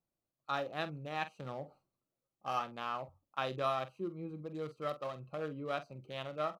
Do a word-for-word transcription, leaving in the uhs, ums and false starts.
I am national uh, now. I uh, shoot music videos throughout the entire U S and Canada.